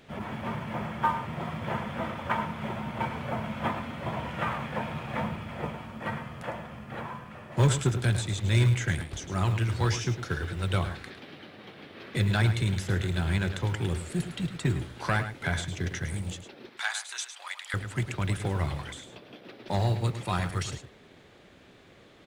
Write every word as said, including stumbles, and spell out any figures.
Most of the Penske's named trains rounded Horseshoe Curve in the dark. In nineteen thirty-nine, a total of fifty-two crack passenger trains passed this point every twenty-four hours. All but five or six